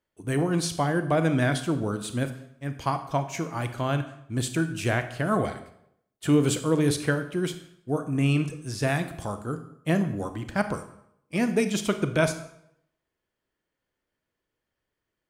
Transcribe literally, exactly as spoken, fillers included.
They were inspired by the master wordsmith and pop culture icon Mister Jack Kerouac. Two of his earliest characters were named Zag Parker and Warby Pepper, and they just took the best